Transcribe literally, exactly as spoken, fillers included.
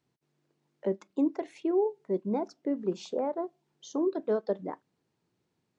It ynterview wurdt net publisearre sûnder dat er de